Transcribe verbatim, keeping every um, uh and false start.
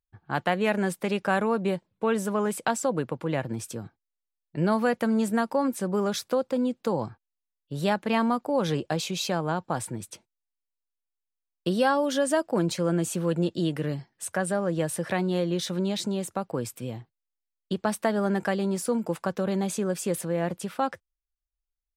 а таверна старика Робби пользовалась особой популярностью. Но в этом незнакомце было что-то не то. Я прямо кожей ощущала опасность. «Я уже закончила на сегодня игры», — сказала я, сохраняя лишь внешнее спокойствие. И поставила на колени сумку, в которой носила все свои артефакты,